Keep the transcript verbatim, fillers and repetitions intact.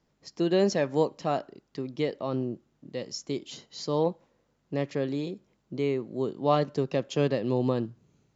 Students have worked hard to get on that stage so naturally they would want to capture that moment